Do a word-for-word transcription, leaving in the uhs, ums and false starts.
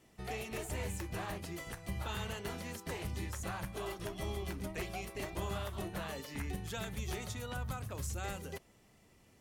Tem necessidade para não desperdiçar. Todo mundo tem que ter boa vontade. Já vi gente lavar calçada